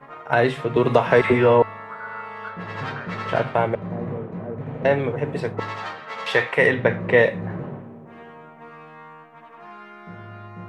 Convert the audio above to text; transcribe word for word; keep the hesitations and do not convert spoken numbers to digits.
عايش في دور ضحية، مش عارف أعمل حاجة ومش عارف. فاهم؟ ما بحبش أكون شكاء البكاء.